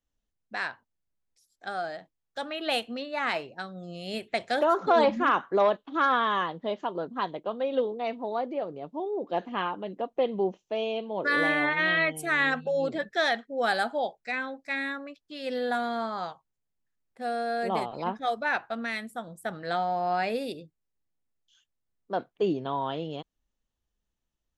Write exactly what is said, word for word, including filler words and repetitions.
แบบเออก็ไม่เล็กไม่ใหญ่เอางี้แต่ก็ก็เคคือยขับรถผ่านเคยขับรถผ่านแต่ก็ไม่รู้ไงเพราะว่าเดี๋ยวเนี้ยพวกหมูกระทะมันก็เป็นบุฟเฟ่ต์หมดมาแล้วไงชาบูถ้าเกิดหัวละหกเก้าเก้าไม่กินหรอกเธอหรอเดี๋ยวนี้ละเขาแบบประมาณสองสามร้อยแบบตีน้อยอย่างเงี้ย